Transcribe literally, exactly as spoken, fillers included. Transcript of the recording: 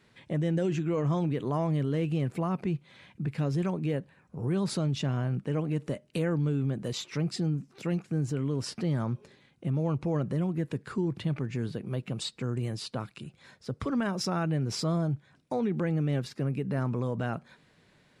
And then those you grow at home get long and leggy and floppy because they don't get real sunshine. They don't get the air movement that strengthens, strengthens their little stem. And more important, they don't get the cool temperatures that make them sturdy and stocky. So put them outside in the sun. Only bring them in if it's going to get down below about